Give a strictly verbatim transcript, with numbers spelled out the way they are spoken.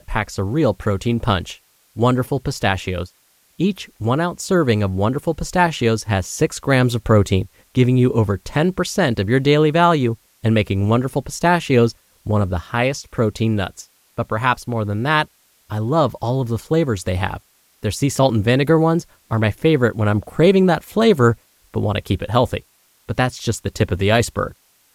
packs a real protein punch. Wonderful Pistachios. Each one-ounce serving of Wonderful Pistachios has six grams of protein, giving you over ten percent of your daily value and making Wonderful Pistachios one of the highest protein nuts. But perhaps more than that, I love all of the flavors they have. Their sea salt and vinegar ones are my favorite when I'm craving that flavor but want to keep it healthy. But that's just the tip of the iceberg.